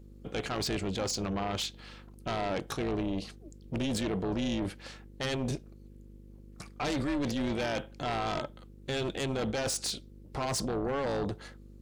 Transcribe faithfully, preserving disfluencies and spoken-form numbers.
that conversation with Justin Amash uh, clearly leads you to believe. And I agree with you that uh, in, in the best possible world,